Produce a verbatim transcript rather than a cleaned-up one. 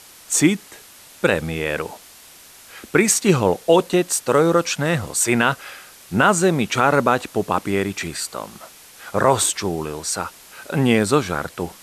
Cit pre mieru. Pristihol otec trojročného syna na zemi čarbať po papieri čistom. Rozčúlil sa, nie zo žartu.